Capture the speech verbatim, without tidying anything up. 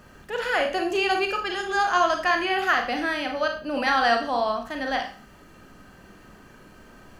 ก็ถ่ายเต็มที่แล้วพี่ก็ไปเลือกเลือกเอาแล้วกันที่จะถ่ายไปให้อะเพราะว่าหนูไม่เอาแล้วพอแค่นั้นแหละ